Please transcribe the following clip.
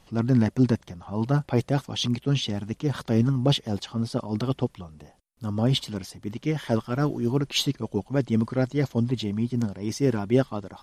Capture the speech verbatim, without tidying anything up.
tartiblardan lapildatgan holda poytaxt Washington shahridagi Xitoyning bosh elchixonasi oldiga to'plandi. Namoyishchilar sepidagi Xalqaro Uyg'ur kishilik huquq va demokratiya fondi jamiyatining raisi Rabiya Qodir